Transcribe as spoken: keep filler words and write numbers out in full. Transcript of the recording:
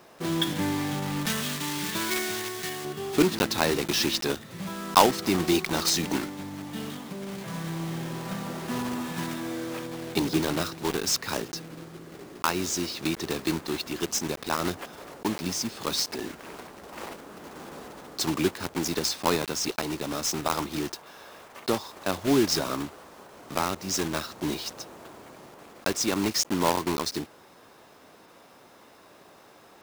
Fünfter Teil der Geschichte. Auf dem Weg nach Süden. In jener Nacht wurde es kalt. Eisig wehte der Wind durch die Ritzen der Plane und ließ sie frösteln. Zum Glück hatten sie das Feuer, das sie einigermaßen warm hielt. Doch erholsam war diese Nacht nicht. Als sie am nächsten Morgen aus dem